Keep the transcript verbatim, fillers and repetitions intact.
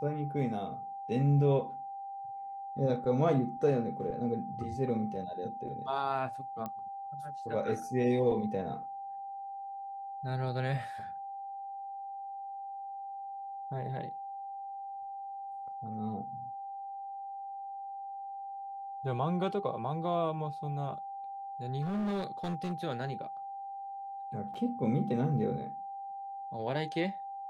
伝えにくいな。電動。え、なんか前言ったよね、これ。なんかディゼロみたいなあれやったよね。ああ、そっか。話しとか たか。エスエーオー みたいな。なるほどね。はいはい。かな。じゃあ漫画とか、漫画もそんな、じゃあ日本のコンテンツは何が？いや、結構見てないんだよね。お笑い系？